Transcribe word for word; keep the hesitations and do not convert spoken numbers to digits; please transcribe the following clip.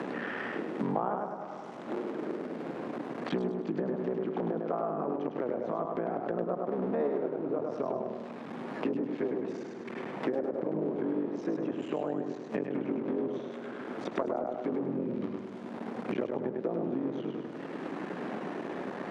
Mas tivemos tempo de comentar na última pregação apenas a primeira acusação que ele fez, que era promover sedições entre os judeus espalhados pelo mundo. Já comentamos isso